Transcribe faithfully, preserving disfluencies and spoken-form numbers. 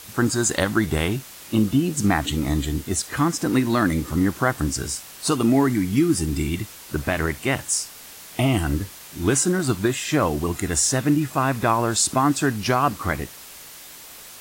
preferences every day? Indeed's matching engine is constantly learning from your preferences, so the more you use Indeed, the better it gets. And listeners of this show will get a seventy-five dollars sponsored job credit